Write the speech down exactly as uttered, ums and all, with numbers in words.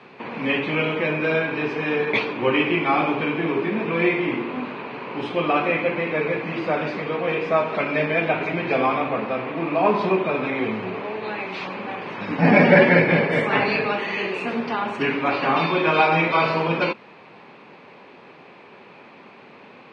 Natural के अंदर जैसे घोड़ी की नाल उतरती होती है ना लोहे की, उसको लाके इकट्ठे करके तीस चालीस किलो को एक साथ करने में लकड़ी में जलाना पड़ता है, बिल्कुल लाल सुर्ख कर देंगे उनको। फिर शाम को जलाने के बाद सुबह तक